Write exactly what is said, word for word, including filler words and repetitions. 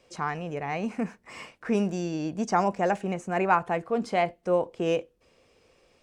anni direi, quindi diciamo che alla fine sono arrivata al concetto che